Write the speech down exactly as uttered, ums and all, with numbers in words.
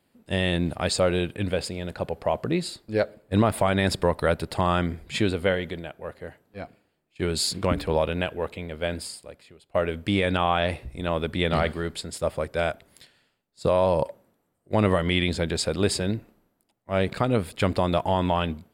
and I started investing in a couple properties. Yep. And my finance broker at the time, she was a very good networker. Yeah. She was going to a lot of networking events. Like she was part of B N I, you know, the B N I yeah. groups and stuff like that. So one of our meetings, I just said, listen, I kind of jumped on the online